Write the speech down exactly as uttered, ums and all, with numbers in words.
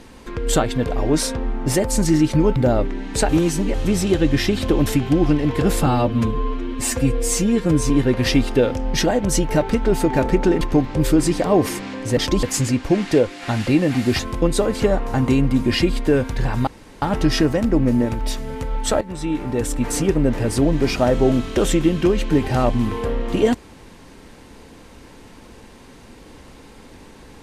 Zeichnet aus, setzen Sie sich nur da, lesen, wie Sie Ihre Geschichte und Figuren im Griff haben. Skizzieren Sie Ihre Geschichte. Schreiben Sie Kapitel für Kapitel in Punkten für sich auf. Setzen Sie Punkte, an denen die Geschichte und solche, an denen die Geschichte dramatische Wendungen nimmt. Zeigen Sie in der skizzierenden Personenbeschreibung, dass Sie den Durchblick haben. Die